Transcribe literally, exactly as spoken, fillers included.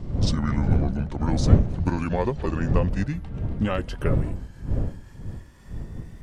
சிவிலில் நமதும் தமிழோசை பிப்ரவரி மாதம் பதினைந்தாம் தேதி ஞாயிற்றுக்கிழமை.